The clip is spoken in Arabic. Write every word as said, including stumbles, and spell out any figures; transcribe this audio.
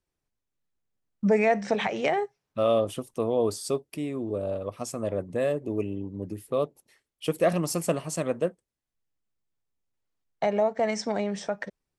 بجد في الحقيقة. اه شفته هو والسبكي و- وحسن الرداد والمضيفات. شفت اخر مسلسل لحسن الرداد؟ اللي هو كان اسمه ايه مش فاكرة.